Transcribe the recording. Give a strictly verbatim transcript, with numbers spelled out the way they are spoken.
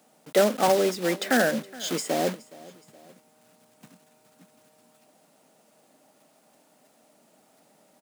don't always return, she said.